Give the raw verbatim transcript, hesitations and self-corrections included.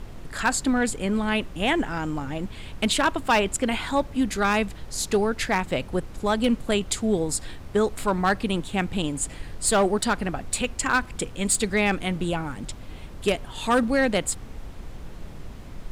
customers inline and online. And Shopify, it's going to help you drive store traffic with plug-and-play tools built for marketing campaigns. So we're talking about TikTok to Instagram and beyond. Get hardware that's